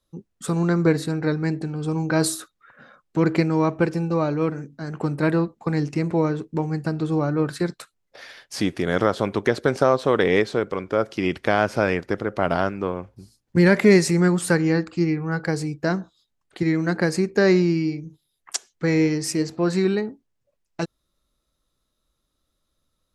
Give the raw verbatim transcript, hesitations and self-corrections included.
son una inversión realmente, no son un gasto, porque no va perdiendo valor, al contrario, con el tiempo va, va aumentando su valor, ¿cierto? Sí, tienes razón. ¿Tú qué has pensado sobre eso? De pronto de adquirir casa, de irte preparando. Mira que sí me gustaría adquirir una casita, adquirir una casita y pues si es posible,